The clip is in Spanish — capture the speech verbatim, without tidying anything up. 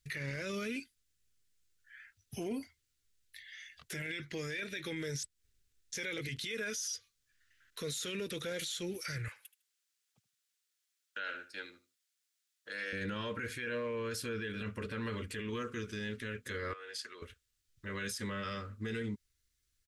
cagado ahí, o tener el poder de convencer a lo que quieras con solo tocar su ano. Claro, entiendo. Eh, no, prefiero eso de teletransportarme a cualquier lugar, pero tener que haber cagado en ese lugar. Me parece más menos